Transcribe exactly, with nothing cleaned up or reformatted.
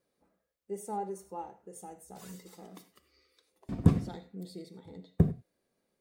This side is flat, this side's starting to curve. Sorry, I'm just using my hand.